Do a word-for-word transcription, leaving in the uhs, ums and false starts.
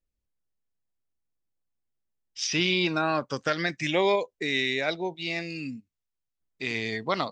Sí, no, totalmente. Y luego, eh, algo bien, eh, bueno,